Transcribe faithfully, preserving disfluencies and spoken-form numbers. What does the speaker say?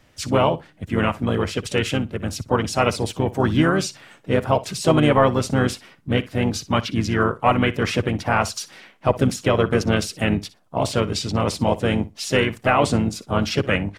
As well, if you're not familiar with ShipStation, they've been supporting Side Hustle School for years. They have helped so many of our listeners make things much easier, automate their shipping tasks, help them scale their business, and also, this is not a small thing, save thousands on shipping.